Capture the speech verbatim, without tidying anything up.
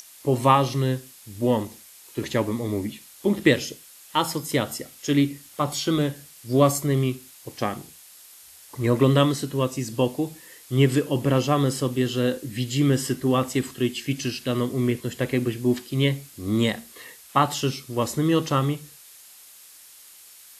poważny błąd, który chciałbym omówić. Punkt pierwszy. Asocjacja, czyli patrzymy własnymi oczami. Nie oglądamy sytuacji z boku, nie wyobrażamy sobie, że widzimy sytuację, w której ćwiczysz daną umiejętność tak, jakbyś był w kinie. Nie. Patrzysz własnymi oczami,